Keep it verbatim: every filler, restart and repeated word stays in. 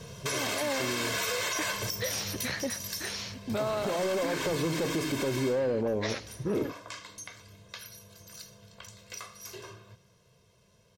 Non. Oh là là, attends, je vais me taper ce que t'as dit. Oh là là, ouais.